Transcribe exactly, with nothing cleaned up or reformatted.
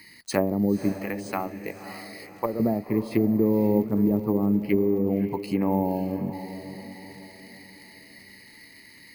ceh era molto interessante. Poi vabbè crescendo ho cambiato anche un pochino